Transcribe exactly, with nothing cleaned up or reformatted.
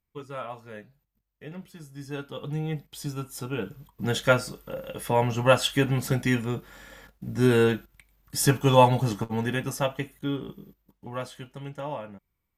Pois há alguém. Eu não preciso dizer, a to- ninguém precisa de saber. Neste caso, eh, falamos do braço esquerdo no sentido de sempre que eu dou alguma coisa com a mão direita, sabe que é que o braço esquerdo também está lá, não?